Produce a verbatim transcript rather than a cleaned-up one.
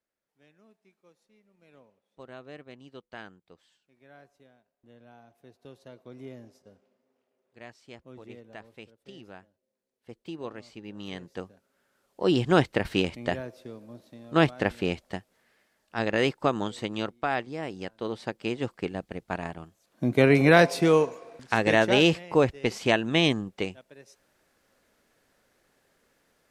por haber venido tantos. Gracias por esta festiva, festivo recibimiento. Hoy es nuestra fiesta, nuestra fiesta. Agradezco a Monseñor Paglia y a todos aquellos que la prepararon. Agradezco especialmente